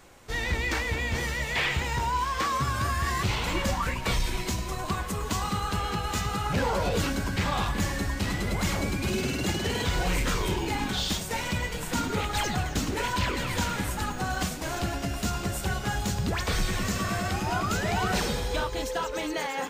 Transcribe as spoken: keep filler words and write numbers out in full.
Y'all can stop me now.